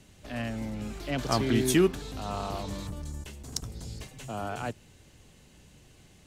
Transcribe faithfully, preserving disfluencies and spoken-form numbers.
and amplitude. amplitude. Um, uh, I